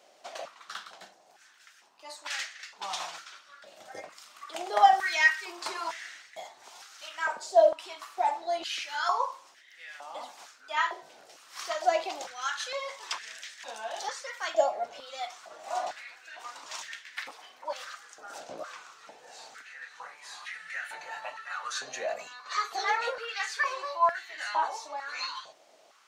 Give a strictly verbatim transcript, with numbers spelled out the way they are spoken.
Guess what? Wow. Even though I'm reacting to a not so kid-friendly show, yeah. Dad says I can watch it. Good. Just if I don't repeat it. Wait. Jim Gaffigan and Allison Janney. Can I repeat it? That's right.